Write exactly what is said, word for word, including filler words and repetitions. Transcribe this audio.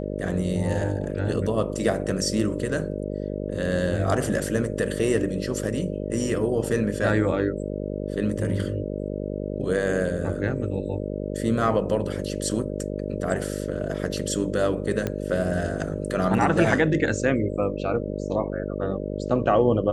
يعني آه، الاضاءه بتيجي على التماثيل وكده. آه، عارف الافلام التاريخيه اللي بنشوفها دي، هي هو فيلم فعلا، ايوه ايوه. فيلم تاريخي. مم. طب وفي جامد والله. معبد برضه حتشبسوت، انت عارف آه، حتشبسوت بقى وكده، فكانوا انا عاملين عارف الحاجات بقى. دي كاسامي، فمش عارف بصراحه يعني، انا مستمتع قوي وانا